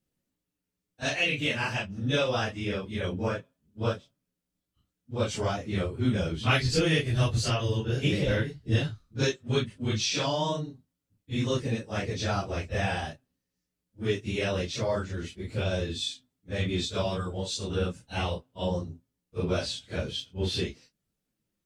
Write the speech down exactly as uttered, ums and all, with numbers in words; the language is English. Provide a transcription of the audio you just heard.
And again, I have no idea, you know, what what what's right. You know, who knows? Mike Tatulia can help us out a little bit. He can. Yeah. But would would Sean be looking at like a job like that with the L A Chargers because maybe his daughter wants to live out on the West Coast? We'll see.